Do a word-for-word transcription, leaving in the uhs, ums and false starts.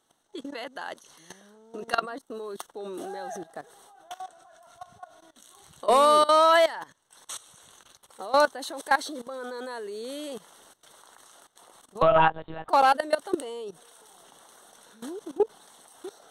De verdade. Nunca mais tomou tipo, um melzinho de cacau. Olha! Ó, oh, tá achando um cachinho de banana ali. Colada, colada é meu também.